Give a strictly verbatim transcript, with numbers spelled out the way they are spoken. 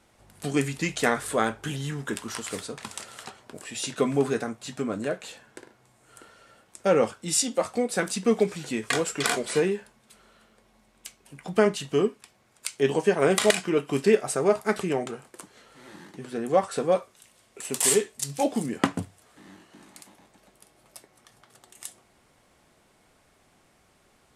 pour éviter qu'il y ait un, un pli ou quelque chose comme ça. Donc si comme moi vous êtes un petit peu maniaque. Alors ici par contre c'est un petit peu compliqué. Moi ce que je conseille, c'est de couper un petit peu et de refaire la même forme que l'autre côté, à savoir un triangle. Et vous allez voir que ça va se coller beaucoup mieux.